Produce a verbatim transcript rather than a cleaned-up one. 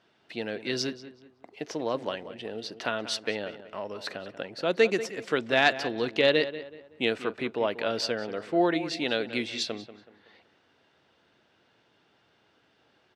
You know, is it, it's a love language, you know, is it time spent, all those kind of things. So I think it's for that to look at it, you know, for people like us that are in their forties, you know, it gives you some